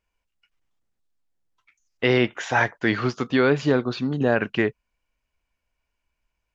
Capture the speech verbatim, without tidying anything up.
Exacto, y justo te iba a decir algo similar, que